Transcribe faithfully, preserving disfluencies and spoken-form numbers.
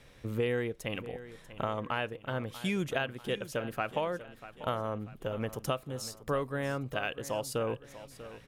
very obtainable. Um, I have, I'm a huge advocate of seventy-five hard, um, the mental toughness program that is also